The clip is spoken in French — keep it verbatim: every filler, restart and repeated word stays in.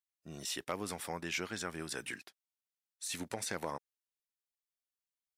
N'initiez pas vos enfants à des jeux réservés aux adultes. Si vous pensez avoir un